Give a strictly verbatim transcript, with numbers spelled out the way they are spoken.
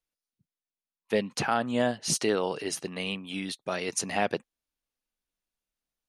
Ventania still is the name used by its inhabitants.